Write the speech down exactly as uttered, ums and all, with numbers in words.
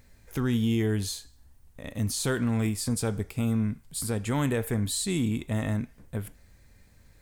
three years, and certainly since I became, since I joined F M C and have